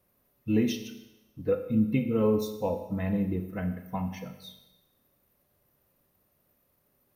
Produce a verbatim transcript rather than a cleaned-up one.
List the integrals of many different functions.